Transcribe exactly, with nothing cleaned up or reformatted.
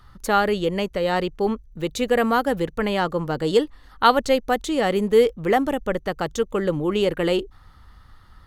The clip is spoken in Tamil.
சாறு எண்ணெய் தயாரிப்பும் வெற்றிகரமாக விற்பனையாகும் வகையில் அவற்றைப் பற்றி அறிந்து விளம்பரப்படுத்த கற்றுக்கொள்ளும் ஊழியர்களை